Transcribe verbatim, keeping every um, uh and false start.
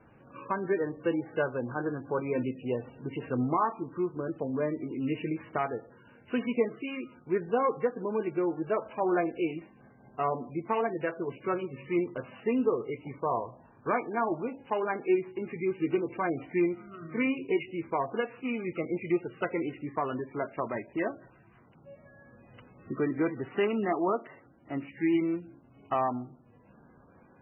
one thirty-seven, one forty megabits per second, which is a marked improvement from when it initially started. So as you can see, without just a moment ago, without Powerline Ace, um, the Powerline adapter was struggling to stream a single H D file. Right now, with Powerline Ace introduced, we're going to try and stream three H D files. So let's see if we can introduce a second H D file on this laptop right here. We're going to go to the same network and stream um,